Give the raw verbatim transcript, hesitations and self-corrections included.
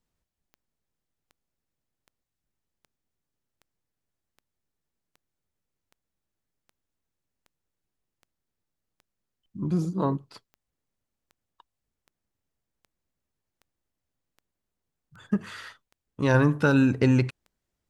بالظبط. يعني انت ال- اللي